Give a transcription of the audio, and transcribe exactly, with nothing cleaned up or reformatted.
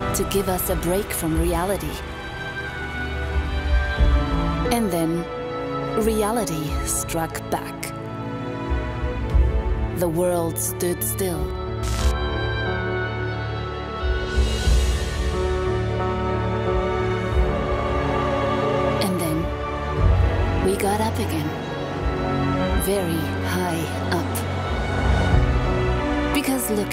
to give us a break from reality. And then, reality struck back. The world stood still. And then, we got up again. Very high up. Because look